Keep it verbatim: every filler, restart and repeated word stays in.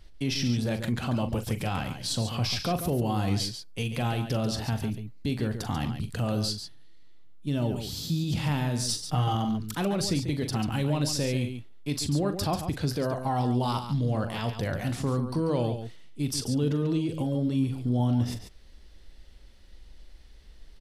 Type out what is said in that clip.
issues that can come up with a guy. So hashkafa-wise, a guy does have a bigger time because, you know, he has, um, I don't want to say bigger time. I want to say it's more tough because there are a lot more out there. And for a girl, it's literally only one